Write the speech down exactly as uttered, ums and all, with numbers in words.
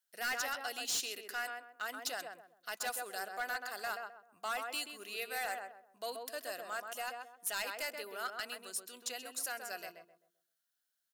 राजा अली शेरखान आंचान हाच्या फुडारपणा खाला बाल्टी घुरये वेळार बौद्ध धर्मांतल्या जायत्या देवळां आनी वस्तूंचें लुकसाण जालें.